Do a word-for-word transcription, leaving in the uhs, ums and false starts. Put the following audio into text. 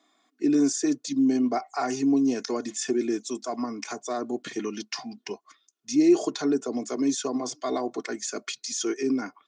e leng se timmeng baahi monyetla wa ditshebeletso tsa mantlha tsa bophelo le thuto. D A e kgothaletsa motsamaisi wa masepala ho potlakisa phetiso ena